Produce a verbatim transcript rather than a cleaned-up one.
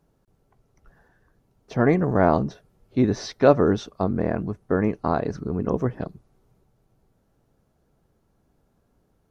Turning around, he discovers a man with burning eyes looming over him.